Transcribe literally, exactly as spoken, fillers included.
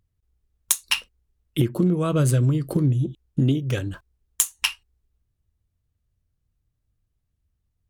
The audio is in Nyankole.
ikumi waabazamu ikumi niigana.